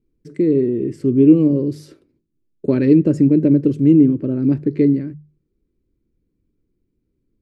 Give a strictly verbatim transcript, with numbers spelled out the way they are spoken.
Es que subir unos cuarenta cincuenta metros mínimo para la más pequeña.